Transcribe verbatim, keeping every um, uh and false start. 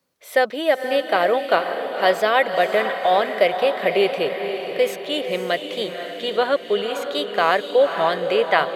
सभी अपने कारों का हज़ार्ड बटन ऑन करके खड़े थे, किसकी हिम्मत थी, कि वह पुलिस की कार को हॉर्न देता